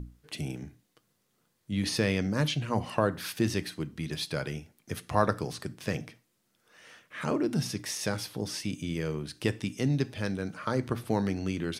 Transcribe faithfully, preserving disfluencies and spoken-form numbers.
team, you say, imagine how hard physics would be to study if particles could think. How do the successful C E Os get the independent, high-performing leaders